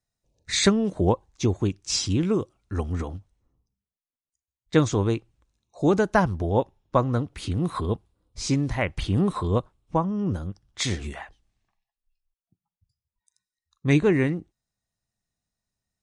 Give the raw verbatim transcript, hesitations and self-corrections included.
生活就会其乐融融。正所谓活得淡泊方能平和，心态平和方能致远。每个人